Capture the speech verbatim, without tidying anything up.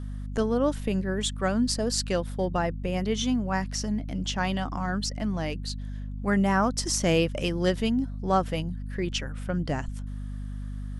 The little fingers, grown so skillful by bandaging waxen and china arms and legs, were now to save a living, loving creature from death.